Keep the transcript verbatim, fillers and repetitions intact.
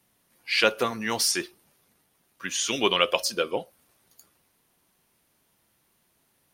Châtain nuancé, plus sombre dans la partie d'avant.